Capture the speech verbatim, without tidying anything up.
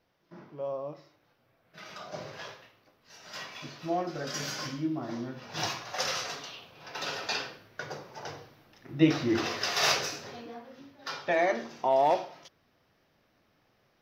plus small bracket three minus. देखिए tan of